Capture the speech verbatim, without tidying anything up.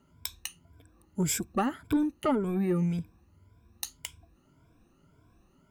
Òṣùpá tó ń tàn lórí omi.